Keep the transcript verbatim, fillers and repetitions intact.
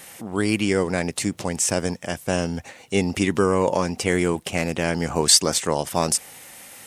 Radio ninety-two point seven F M in Peterborough, Ontario, Canada. I'm your host, Lester Alphonse.